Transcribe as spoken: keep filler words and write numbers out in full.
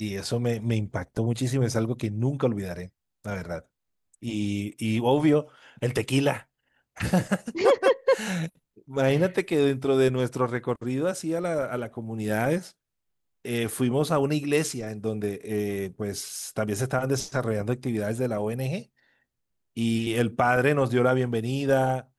Y eso me, me impactó muchísimo, es algo que nunca olvidaré, la verdad. Y, y obvio, el tequila. Imagínate que dentro de nuestro recorrido así a la, a las comunidades, eh, fuimos a una iglesia en donde eh, pues también se estaban desarrollando actividades de la O N G y el padre nos dio la bienvenida,